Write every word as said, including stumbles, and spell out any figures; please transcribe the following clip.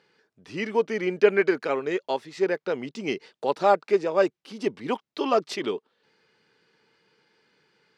ধীরগতির ইন্টারনেটের কারণে অফিসের একটা মিটিংয়ে কথা আটকে যাওয়ায় কি যে বিরক্ত লাগছিল।